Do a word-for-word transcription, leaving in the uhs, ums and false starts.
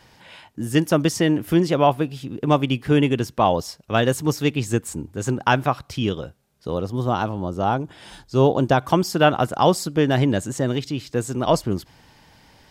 sind so ein bisschen, fühlen sich aber auch wirklich immer wie die Könige des Baus, weil das muss wirklich sitzen. Das sind einfach Tiere. So, das muss man einfach mal sagen. So, und da kommst du dann als Auszubildender hin. Das ist ja ein richtig, das ist ein Ausbildungs-